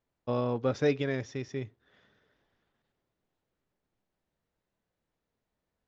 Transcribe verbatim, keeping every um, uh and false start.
Oh, pero sé quién es, sí, sí.